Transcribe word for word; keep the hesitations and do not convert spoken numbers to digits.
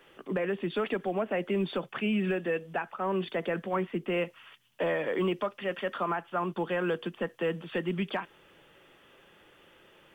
ben là, c'est sûr que pour moi, ça a été une surprise là, de, d'apprendre jusqu'à quel point c'était euh, une époque très, très traumatisante pour elle, là, toute cette, ce début de carrière.